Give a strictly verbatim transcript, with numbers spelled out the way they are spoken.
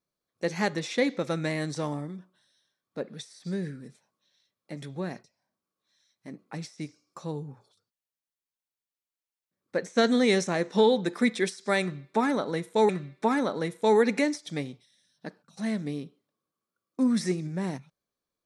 that had the shape of a man's arm, but was smooth and wet and icy cold. But suddenly, as I pulled, the creature sprang violently forward, violently forward against me, a clammy, oozy mass.